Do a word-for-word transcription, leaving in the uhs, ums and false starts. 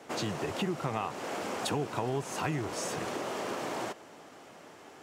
できるかが釣果を左右する。